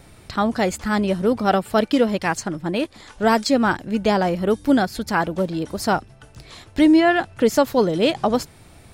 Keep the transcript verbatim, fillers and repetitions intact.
ठाउँका स्थानीयहरू घर फर्किरहेका छन् भने राज्यमा विद्यालयहरू पुनः सुचारू गरिएको छ। प्रिमियर क्रिसोफोलेले